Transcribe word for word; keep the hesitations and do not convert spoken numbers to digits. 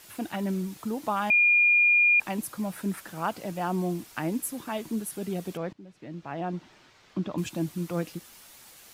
von einem globalen eins Komma fünf Grad Erwärmung einzuhalten. Das würde ja bedeuten, dass wir in Bayern unter Umständen deutlich